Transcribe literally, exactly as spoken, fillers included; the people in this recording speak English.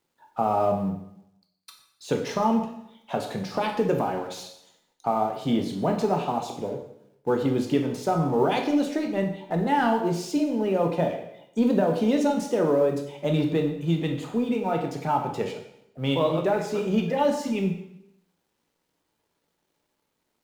Um, so Trump has contracted the virus. Uh, he went to the hospital where he was given some miraculous treatment and now is seemingly okay, even though he is on steroids and he's been he's been tweeting like it's a competition. I mean, well, he does seem he does seem.